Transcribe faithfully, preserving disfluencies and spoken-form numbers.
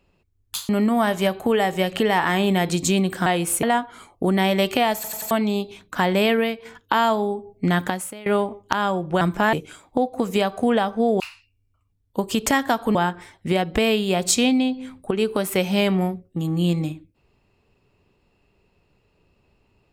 Nunua vyakula vya kila aina jijini Kaisala, unaelekea sokoni Kalere au Nakasero au Bwampare, huku vyakula huo ukitaka kununua vya bei ya chini kuliko sehemu nyingine.